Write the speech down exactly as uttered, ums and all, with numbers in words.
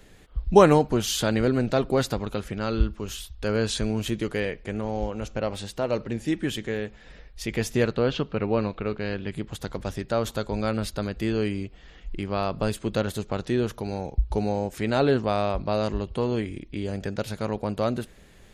Bueno, pues a nivel mental cuesta, porque al final pues te ves en un sitio que, que no, no esperabas estar al principio, sí que, sí que es cierto eso, pero bueno, creo que el equipo está capacitado, está con ganas, está metido y, y va, va a disputar estos partidos como, como finales, va, va a darlo todo y, y a intentar sacarlo cuanto antes.